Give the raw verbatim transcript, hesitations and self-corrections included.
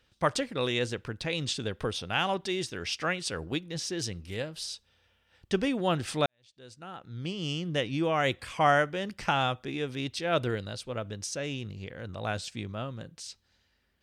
particularly as it pertains to their personalities, their strengths, their weaknesses, and gifts. To be one flesh does not mean that you are a carbon copy of each other, and that's what I've been saying here in the last few moments.